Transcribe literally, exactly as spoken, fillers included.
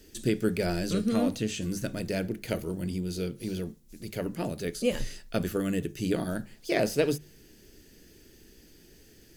newspaper guys or mm-hmm. politicians that my dad would cover when he was a he was a he covered politics. Yeah. Uh, before he went into P R. Yes, that was.